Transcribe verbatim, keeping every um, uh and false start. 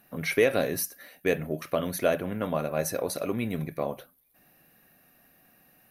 und schwerer ist, werden Hochspannungsleitungen normalerweise aus Aluminium gebaut.